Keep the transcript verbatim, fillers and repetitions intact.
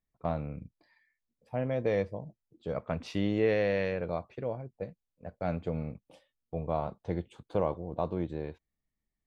약간 삶에 대해서 좀 약간 지혜가 필요할 때 약간 좀 뭔가 되게 좋더라고. 나도 이제